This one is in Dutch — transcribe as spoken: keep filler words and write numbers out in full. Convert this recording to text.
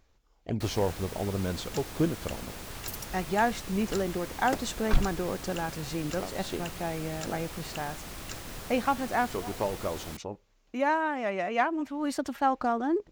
Om te zorgen dat andere mensen ook kunnen veranderen. En juist niet alleen door het uit te spreken, maar door het te laten zien. Dat is echt wat jij, uh, waar je voor staat. En je gaf het aan. Zo de valkuil soms op. Ja, ja, ja, ja, want hoe is dat de valkuil dan?